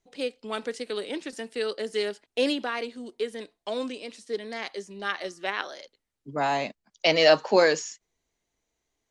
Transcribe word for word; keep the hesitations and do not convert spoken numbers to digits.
pick one particular interest and feel as if anybody who isn't only interested in that is not as valid. Right. And it, of course,